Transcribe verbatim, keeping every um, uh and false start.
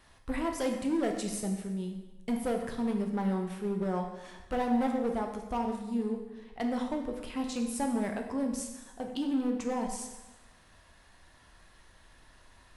Perhaps I do let you send for me, instead of coming of my own free will, but I'm never without the thought of you, and the hope of catching somewhere a glimpse of even your dress.